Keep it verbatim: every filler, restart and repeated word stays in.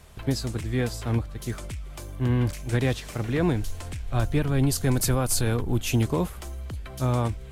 отметил бы две самых таких м, горячих проблемы. Первая — низкая мотивация учеников.